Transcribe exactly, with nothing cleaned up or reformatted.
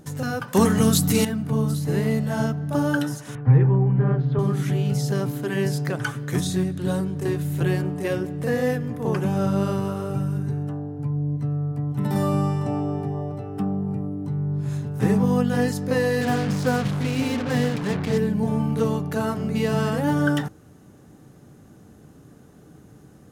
Por los tiempos de la paz, bebo una sonrisa fresca que se plante frente al temporal. Debo la esperanza firme de que el mundo cambiará.